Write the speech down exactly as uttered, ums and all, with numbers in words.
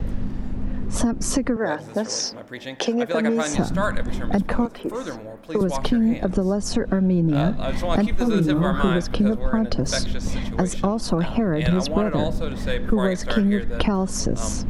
Saint Cerathus, king of Emesa, and Cotys, who was king of the Lesser Armenia, uh, and Polymo, who was king of Pontus, as also Herod his brother, who was king of Chalcis. Um,